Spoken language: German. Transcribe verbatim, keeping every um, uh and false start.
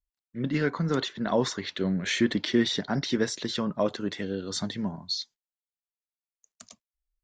Mit ihrer konservativen Ausrichtung schürt die Kirche anti-westliche und autoritäre Ressentiments.